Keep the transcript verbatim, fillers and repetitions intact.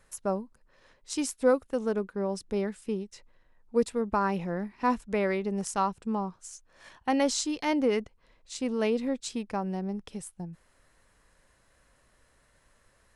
spoke, she stroked the little girl's bare feet, which were by her, half buried in the soft moss, and as she ended, she laid her cheek on them and kissed them.